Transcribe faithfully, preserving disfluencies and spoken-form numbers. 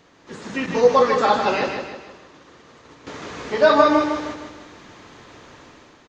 स्थिति दो पर विचार करें। इधर हम